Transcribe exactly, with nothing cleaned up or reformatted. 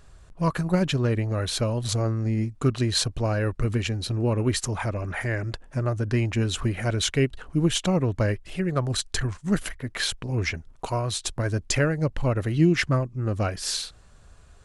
While congratulating ourselves on the goodly supply of provisions and water we still had on hand, and on the dangers we had escaped, we were startled by hearing a most terrific explosion, caused by the tearing apart of a huge mountain of ice.